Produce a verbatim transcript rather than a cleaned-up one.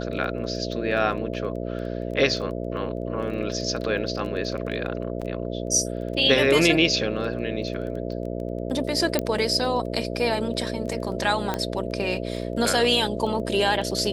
la, no se estudiaba mucho eso, ¿no? no la ciencia todavía no está muy desarrollada, ¿no? Digamos. Sí, desde pienso, un inicio, ¿no? Desde un inicio, obviamente. Yo pienso que por eso es que hay mucha gente con traumas, porque no claro. sabían cómo criar a sus